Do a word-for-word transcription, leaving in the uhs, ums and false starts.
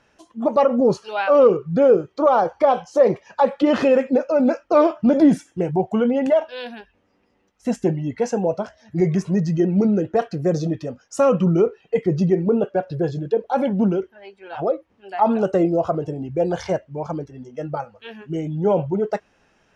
bargos un deux trois quatre cinq ak kii xëy rek ne un ne un ne dix mais bokku leen yéen ñaar système yi kese moo tax nga gis ni jigéen mën na perte virginité am sans douleur et que jigéen mën na perte virginité am avec douleur ah way am na tey ñoo xamante ne nii benn xeet boo xamante ne nii ngeen baal ma mais ñoom bu ñu takk